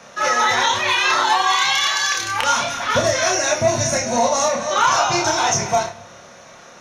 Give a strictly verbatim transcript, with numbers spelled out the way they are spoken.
嗱，佢哋而家兩煲嘅勝負好唔好？邊種大懲罰？